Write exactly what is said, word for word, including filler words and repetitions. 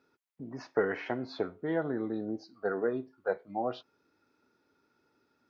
Dispersion severely limits the rate that Morse